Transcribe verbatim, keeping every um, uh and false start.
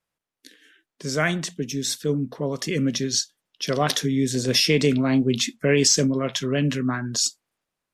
Designed to produce film-quality images, Gelato uses a shading language very similar to RenderMan's.